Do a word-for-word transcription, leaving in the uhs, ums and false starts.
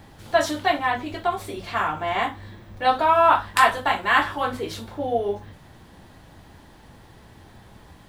แต่ชุดแต่งงานพี่ก็ต้องสีขาวไหมแล้วก็อาจจะแต่งหน้าโทนสีชมพู